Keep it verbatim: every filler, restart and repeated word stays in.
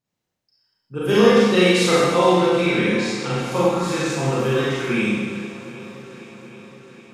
The village dates from older periods and focuses on the village green.